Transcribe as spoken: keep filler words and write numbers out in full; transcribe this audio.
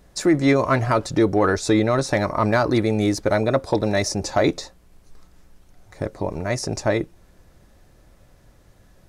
Let's review on how to do a border. So you notice I'm, I'm not leaving these, but I'm gonna pull them nice and tight. Okay, pull them nice and tight.